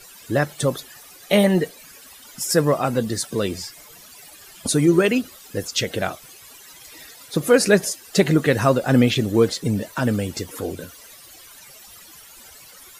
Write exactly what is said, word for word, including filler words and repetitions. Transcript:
laptops, and several other displays. So you ready? Let's check it out. So first, let's take a look at how the animation works in the animated folder.